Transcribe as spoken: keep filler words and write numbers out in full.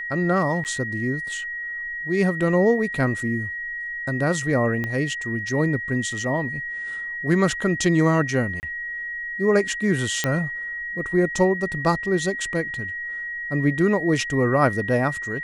"And now," said the youths, "we have done all we can for you, and as we are in haste to rejoin the prince's army, we must continue our journey. You will excuse us, sir, but we are told that a battle is expected, and we do not wish to arrive the day after it.